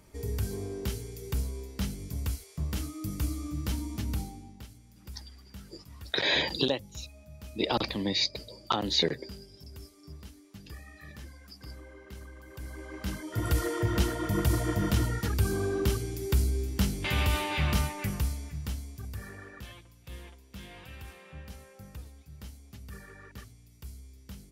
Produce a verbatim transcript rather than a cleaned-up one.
Let's, the alchemist answered.